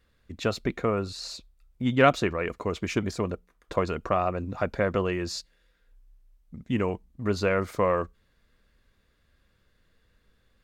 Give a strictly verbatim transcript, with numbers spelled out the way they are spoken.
just because you're absolutely right. Of course, we shouldn't be throwing the toys at the pram, and hyperbole is, you know, reserved for